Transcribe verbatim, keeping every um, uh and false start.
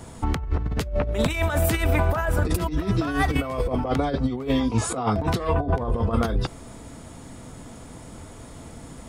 Milima sivi kwazo tupambali. Kuna wapambanaji wengi sana. Mtu wangu kwa wapambanaji.